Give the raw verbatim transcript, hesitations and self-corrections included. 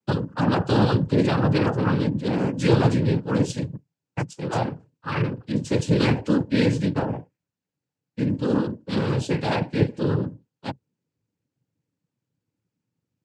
তিনি আমাদের প্রধানমন্ত্রী যে বাজেটে করেছেন একসময় আর ইচ্ছে ছিল একটু পিএইচডি করা, কিন্তু সেটা কিন্তু